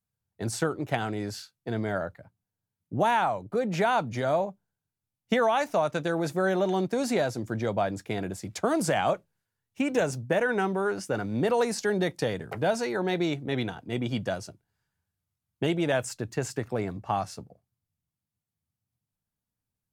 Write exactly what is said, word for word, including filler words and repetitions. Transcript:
in certain counties in America. Wow, good job, Joe. Here I thought that there was very little enthusiasm for Joe Biden's candidacy. Turns out he does better numbers than a Middle Eastern dictator. Does he? Or maybe, maybe not. Maybe he doesn't. Maybe that's statistically impossible.